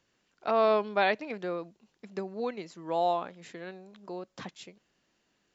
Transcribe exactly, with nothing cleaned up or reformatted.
um but I think if the if the wound is raw you shouldn't go touching